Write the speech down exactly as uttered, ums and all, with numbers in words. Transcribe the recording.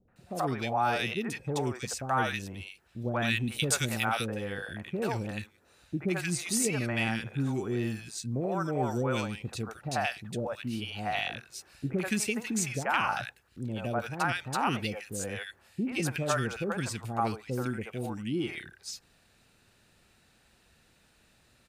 probably why it didn't totally surprise me when he took him out there and killed him, because you see a man who is more and more willing to protect what he has, because he thinks he's God. You know, by the time Tommy gets there, he's been in charge of the prison for probably thirty to forty years.